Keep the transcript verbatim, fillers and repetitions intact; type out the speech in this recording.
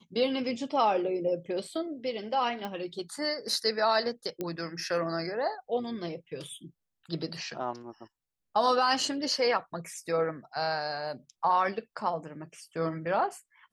Birini vücut ağırlığıyla yapıyorsun, birinde aynı hareketi işte bir alet de uydurmuşlar ona göre, onunla yapıyorsun gibi düşün. Anladım. Ama ben şimdi şey yapmak istiyorum, eee, ağırlık kaldırmak istiyorum biraz.